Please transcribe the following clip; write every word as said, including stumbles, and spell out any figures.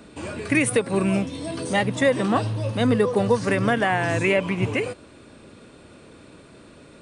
Triste pour nous. Mais actuellement, même le Congo vraiment l'a réhabilité.